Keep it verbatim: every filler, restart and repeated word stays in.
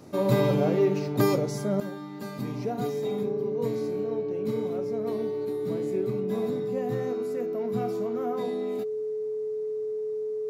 Ora, este coração veja, Senhor, se não tenho razão, mas eu não quero ser tão racional.